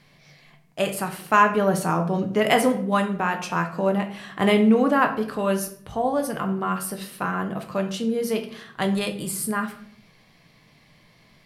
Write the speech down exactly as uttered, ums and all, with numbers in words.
It's a fabulous album. There isn't one bad track on it, and I know that because Paul isn't a massive fan of country music, and yet he's snapped